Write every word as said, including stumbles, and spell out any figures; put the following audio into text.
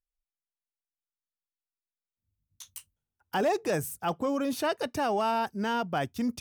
A Legas, akwai wurin shaƙatawa na bakin